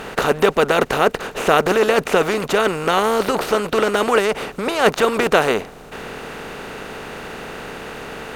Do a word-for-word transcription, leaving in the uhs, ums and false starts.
खाद्यपदार्थात साधलेल्या चवींच्या नाजूक संतुलनामुळे मी अचंबित आहे.